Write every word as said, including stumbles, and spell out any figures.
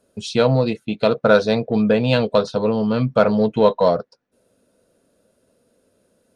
negociar o modificar el present conveni en qualsevol moment per mutu acord.